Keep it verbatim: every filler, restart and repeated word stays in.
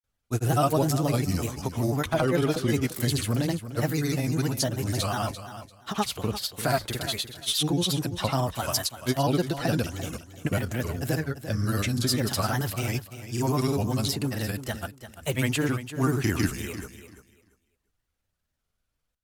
Without one's like you, who tirelessly is running everything within seventy miles. Hospitals, factories, schools, and power plants, they all depend on you. No matter their emergency or time of day, you are the ones who committed them. At Ranger, we're here for you.